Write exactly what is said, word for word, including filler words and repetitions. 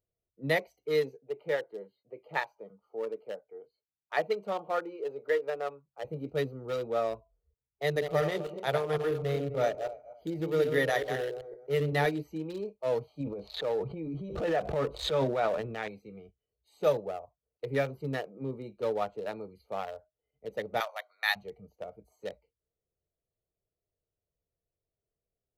Next is the characters, the casting for the characters. I think Tom Hardy is a great Venom. I think he plays him really well. And the Carnage, I don't remember his name, but he's a really great actor. In Now You See Me, oh, he was so, he he played that part so well in Now You See Me. So well. If you haven't seen that movie, go watch it. That movie's fire. It's like about like magic and stuff. It's sick.